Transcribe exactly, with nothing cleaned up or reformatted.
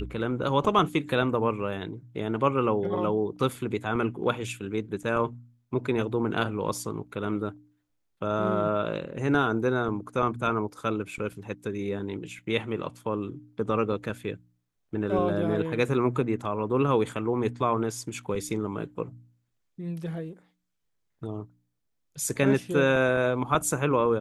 الكلام ده، هو طبعا في الكلام ده بره، يعني يعني بره لو اه. لو طفل بيتعامل وحش في البيت بتاعه ممكن ياخدوه من اهله اصلا والكلام ده. امم. فهنا عندنا المجتمع بتاعنا متخلف شوية في الحتة دي، يعني مش بيحمي الأطفال بدرجة كافية من اه دي ال... من حقيقة. الحاجات اللي ممكن يتعرضوا لها ويخلوهم يطلعوا ناس مش كويسين لما يكبروا. مم، دي حقيقة. اه. بس كانت ماشي. آه، محادثة حلوة أوي.